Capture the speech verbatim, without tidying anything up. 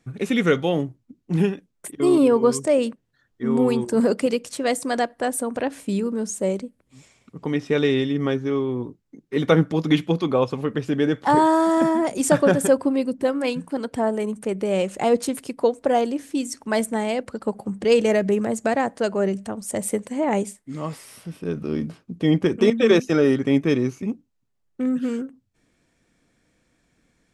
Esse livro é bom? Sim, eu Eu, gostei muito. eu, Eu queria que tivesse uma adaptação pra filme ou série. eu comecei a ler ele, mas eu. Ele tava em português de Portugal, só fui perceber depois. Ah, isso aconteceu comigo também quando eu tava lendo em P D F. Aí eu tive que comprar ele físico, mas na época que eu comprei ele era bem mais barato. Agora ele tá uns sessenta reais. Nossa, você é doido. Tem, inte- tem Uhum, interesse em ler ele, tem interesse. uhum.